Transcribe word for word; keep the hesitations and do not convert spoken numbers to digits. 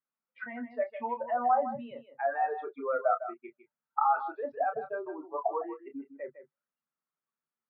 transsexuals, and lesbians. And that is what you are about to hear. Uh, so this episode was recorded in